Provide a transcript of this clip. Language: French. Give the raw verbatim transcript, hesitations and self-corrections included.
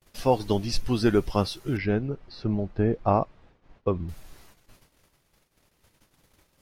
Force d'en disposer le prince Eugène se montait à hommes.